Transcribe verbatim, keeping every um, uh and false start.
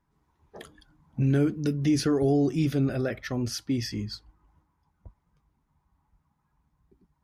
Note that these are all even electron species.